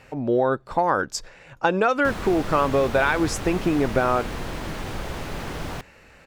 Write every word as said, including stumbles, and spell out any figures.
more cards. Another cool combo that I was thinking about